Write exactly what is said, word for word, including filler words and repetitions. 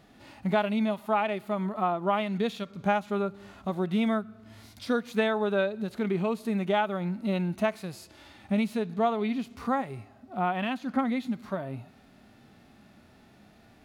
I got an email Friday from uh, Ryan Bishop, the pastor of, the, of Redeemer Church there where the, that's going to be hosting the gathering in Texas. And he said, brother, will you just pray uh, and ask your congregation to pray?